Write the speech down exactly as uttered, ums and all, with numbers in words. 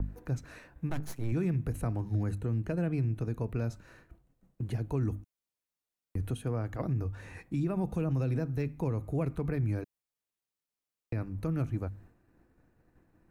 Maxi, y hoy empezamos nuestro encadenamiento de coplas ya con los... Esto se va acabando. Y vamos con la modalidad de coro, cuarto premio, el de Antonio Rivas.